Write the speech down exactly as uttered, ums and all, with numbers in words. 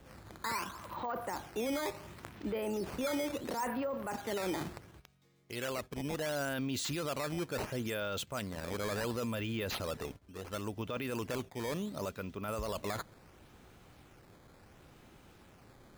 A J uno de Emisiones Ràdio Barcelona. Era la primera emissió de ràdio que es feia a Espanya. Era la veu de Maria Sabater. Des del locutori de l'Hotel Colón, a la cantonada de la plaça